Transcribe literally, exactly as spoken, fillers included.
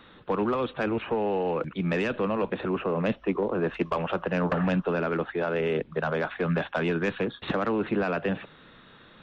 Por un lado está el uso inmediato, ¿no? Lo que es el uso doméstico, es decir, vamos a tener un aumento de la velocidad de, de navegación de hasta diez veces. Se va a reducir la latencia